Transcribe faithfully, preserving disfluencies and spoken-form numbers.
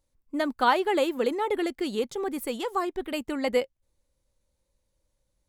நம் காய்களை வெளிநாடுகளுக்கு ஏற்றுமதி செய்ய வாய்ப்பு கிடைத்துள்ளது